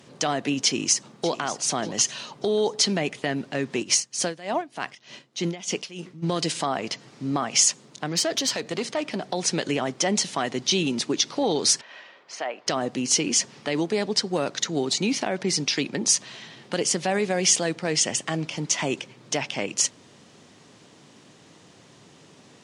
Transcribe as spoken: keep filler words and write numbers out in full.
diabetes or Jeez. Alzheimer's, or to make them obese. So they are, in fact, genetically modified mice. And researchers hope that if they can ultimately identify the genes which cause, say, diabetes, they will be able to work towards new therapies and treatments. But it's a very, very slow process and can take decades.